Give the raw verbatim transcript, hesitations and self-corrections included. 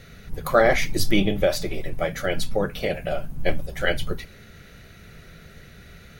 The crash is being investigated by Transport Canada and by the Transportation